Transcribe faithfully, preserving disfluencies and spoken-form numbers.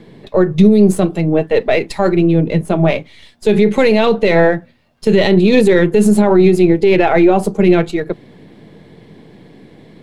or doing something with it by targeting you in, in some way. So if you're putting out there to the end user, this is how we're using your data, are you also putting out to your